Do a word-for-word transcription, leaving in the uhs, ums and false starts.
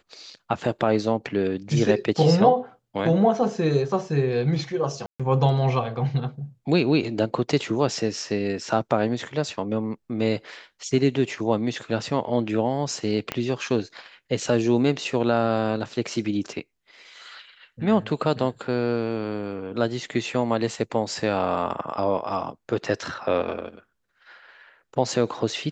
à faire par exemple euh, Tu dix sais, pour répétitions. moi, Ouais. pour moi, ça c'est ça c'est musculation, tu vois, dans mon jargon. Oui, oui, d'un côté, tu vois, c'est, c'est, ça apparaît musculation, mais, on- mais c'est les deux, tu vois, musculation, endurance et plusieurs choses. Et ça joue même sur la, la flexibilité. Mais en Mhm, tout cas, mhm. donc, euh, la discussion m'a laissé penser à, à- à peut-être euh, penser au CrossFit.